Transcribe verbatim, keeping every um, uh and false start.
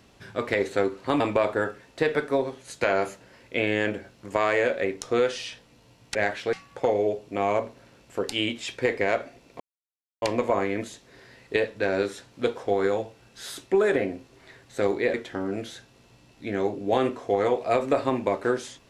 Okay, so humbucker, typical stuff, and via a push, actually pull knob for each pickup on the volumes, it does the coil splitting. So it turns, you know, one coil of the humbuckers